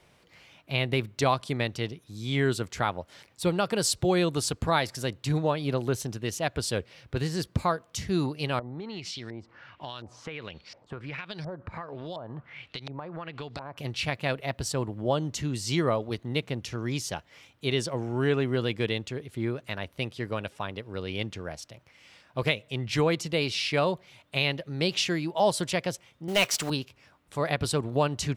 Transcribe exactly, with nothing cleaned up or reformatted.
And they've documented years of travel. So I'm not going to spoil the surprise because I do want you to listen to this episode. But this is part two in our mini-series on sailing. So if you haven't heard part one, then you might want to go back and check out episode one twenty with Nick and Teresa. It is a really, really good interview, and I think you're going to find it really interesting. Okay, enjoy today's show, and make sure you also check us next week for episode one twenty.